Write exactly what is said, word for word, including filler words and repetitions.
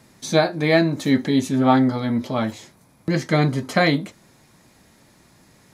set the end two pieces of angle in place. I'm just going to take